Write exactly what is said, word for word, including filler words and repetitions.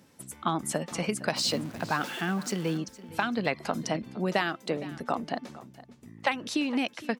answer to his question about how to lead founder-led content without doing the content. Thank you, Nick, for